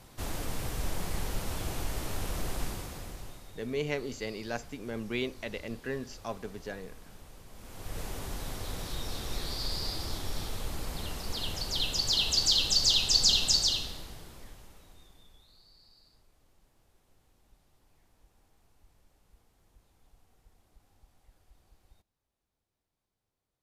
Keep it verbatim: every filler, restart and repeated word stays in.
The mayhem is an elastic membrane at the entrance of the vagina.